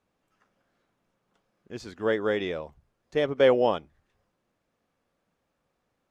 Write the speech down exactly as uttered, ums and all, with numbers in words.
This is great radio. Tampa Bay won.